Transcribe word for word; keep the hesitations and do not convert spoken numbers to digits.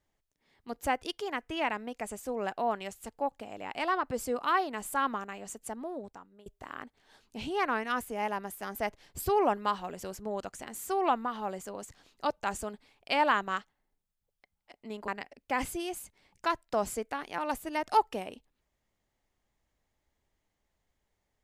Mutta sä et ikinä tiedä, mikä se sulle on, jos sä kokeile. Ja elämä pysyy aina samana, jos et sä muuta mitään. Ja hienoin asia elämässä on se, että sulla on mahdollisuus muutokseen. Sulla on mahdollisuus ottaa sun elämä niin kuin käsis, katsoa sitä ja olla silleen, että okei.